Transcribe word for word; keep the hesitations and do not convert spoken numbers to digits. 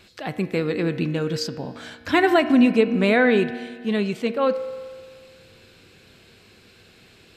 I think they would, it would be noticeable. Kind of like when you get married, you know, you think, oh,